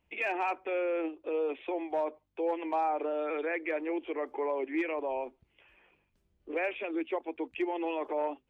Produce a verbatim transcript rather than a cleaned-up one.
Igen, hát ö, ö, szombaton már ö, reggel nyolc órakor, ahogy virrad a versenyző csapatok kivonulnak a